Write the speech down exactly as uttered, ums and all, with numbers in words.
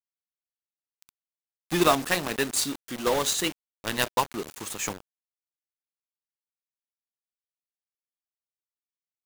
De, der var omkring mig i den tid, fik lov at se, hvordan jeg boblede af frustration.